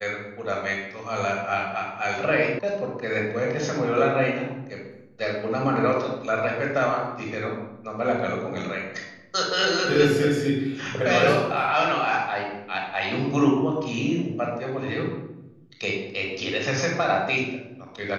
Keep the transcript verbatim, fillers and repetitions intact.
juramentos a la, a- a- al rey, pues, porque después de que se murió la reina, que de alguna manera u otra la respetaban, dijeron, no me la calo con el rey. Sí, sí, sí. Bueno, Pero, es, ah, bueno, ah, hay, hay hay un grupo aquí, un partido político que eh, quiere ser separatista. No estoy de